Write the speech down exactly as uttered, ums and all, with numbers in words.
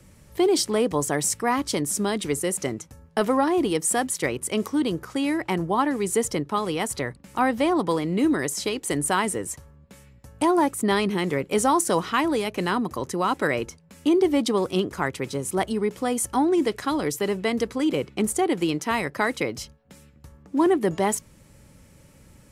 Finished labels are scratch and smudge resistant. A variety of substrates, including clear and water-resistant polyester, are available in numerous shapes and sizes. L X nine hundred is also highly economical to operate. Individual ink cartridges let you replace only the colors that have been depleted instead of the entire cartridge. One of the best